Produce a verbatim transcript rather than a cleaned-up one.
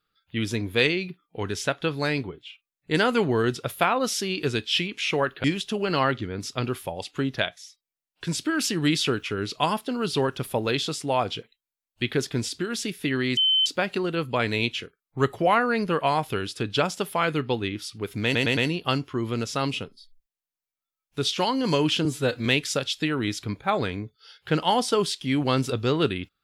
using vague or deceptive language. In other words, a fallacy is a cheap shortcut used to win arguments under false pretexts. Conspiracy researchers often resort to fallacious logic because conspiracy theories are speculative by nature, requiring their authors to justify their beliefs with many, many unproven assumptions. The strong emotions that make such theories compelling can also skew one's ability